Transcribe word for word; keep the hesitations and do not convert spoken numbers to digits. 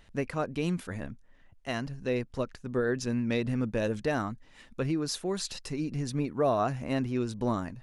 They caught game for him, and they plucked the birds and made him a bed of down. But he was forced to eat his meat raw, and he was blind.